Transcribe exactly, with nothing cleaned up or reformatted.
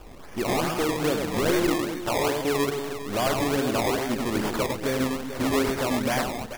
The archangel is very powerful, larger than life. People accept them, people come back.